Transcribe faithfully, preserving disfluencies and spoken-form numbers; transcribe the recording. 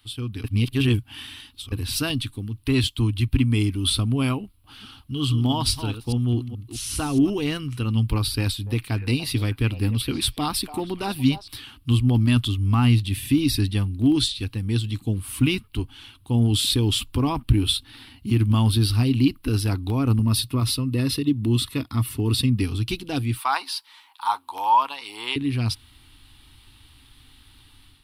o seu Deus. Interessante como o texto de primeiro Samuel nos mostra como Saul entra num processo de decadência e vai perdendo seu espaço, e como Davi, nos momentos mais difíceis, de angústia, até mesmo de conflito com os seus próprios irmãos israelitas, agora numa situação dessa ele busca a força em Deus. O que que Davi faz? Agora ele já